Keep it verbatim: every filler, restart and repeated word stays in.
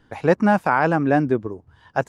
رحلتنا في عالم لاند برو